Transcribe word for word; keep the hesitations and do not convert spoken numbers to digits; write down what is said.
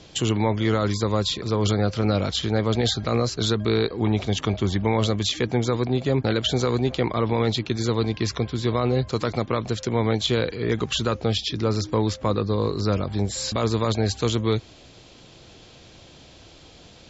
żeby mogli realizować założenia trenera. Czyli najważniejsze dla nas, żeby uniknąć kontuzji, bo można być świetnym zawodnikiem, najlepszym zawodnikiem, ale w momencie, kiedy zawodnik jest kontuzjowany, to tak naprawdę w tym momencie jego przydatność dla zespołu spada do zera, więc bardzo ważne jest to, żeby